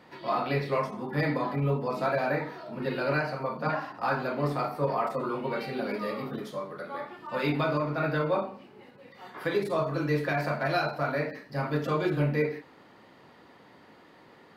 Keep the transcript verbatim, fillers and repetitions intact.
और अगले slots book हैं, वॉकिंग लोग बहुत सारे आ रहे हैं। मुझे लग रहा है संभवतः आज लगभग सात सौ आठ सौ लोगों को वैक्सीन लगाई जाएगी फिलिक्स हॉस्पिटल में। और एक बात और बताना चाहूँगा, फिलिक्स हॉस्पिटल देश का ऐसा पहला अस्पताल है जहाँ पे चौबीस घंटे